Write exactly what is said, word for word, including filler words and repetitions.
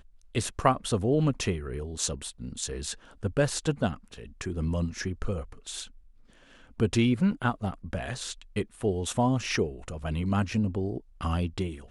is perhaps of all material substances the best adapted to the monetary purpose. But even at that best, it falls far short of an imaginable ideal.